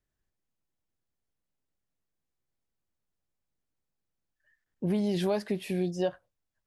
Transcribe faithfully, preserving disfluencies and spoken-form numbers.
Oui, je vois ce que tu veux dire.